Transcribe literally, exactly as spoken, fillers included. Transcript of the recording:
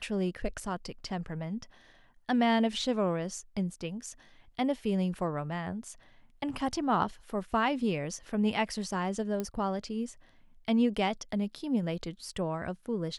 naturally quixotic temperament, a man of chivalrous instincts and a feeling for romance, and cut him off for five years from the exercise of those qualities, and you get an accumulated store of foolish